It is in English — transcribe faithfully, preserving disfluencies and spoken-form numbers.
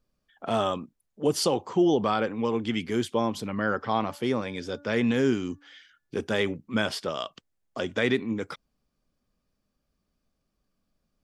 Um, what's so cool about it and what'll give you goosebumps and Americana feeling is that they knew that they messed up. Like they didn't